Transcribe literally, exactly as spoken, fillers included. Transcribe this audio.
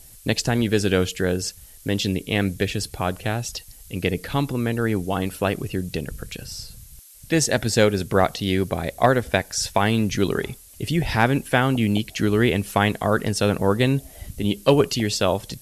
Next time you visit Ostras, mention the Ambitious Podcast and get a complimentary wine flight with your dinner purchase. This episode is brought to you by Artifacts Fine Jewelry. If you haven't found unique jewelry and fine art in Southern Oregon, then you owe it to yourself to